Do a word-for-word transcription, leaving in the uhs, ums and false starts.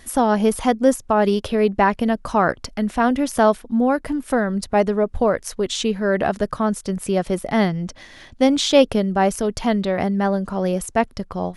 saw his headless body carried back in a cart and found herself more confirmed by the reports which she heard of the constancy of his end, than shaken by so tender and melancholy a spectacle.